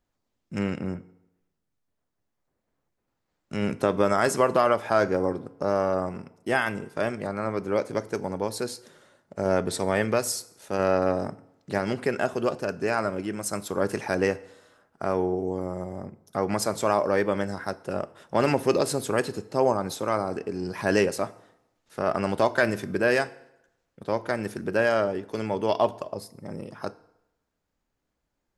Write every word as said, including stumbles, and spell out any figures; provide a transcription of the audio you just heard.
امم امم طب انا عايز برضه اعرف حاجه برضه، آم، يعني فاهم، يعني انا دلوقتي بكتب وانا باصص آه بصبعين بس، ف يعني ممكن اخد وقت قد ايه على ما اجيب مثلا سرعتي الحاليه، او آه، او مثلا سرعه قريبه منها حتى. وانا المفروض اصلا سرعتي تتطور عن السرعه العاد- الحاليه، صح؟ فانا متوقع ان في البدايه متوقع ان في البدايه يكون الموضوع ابطأ اصلا يعني حتى.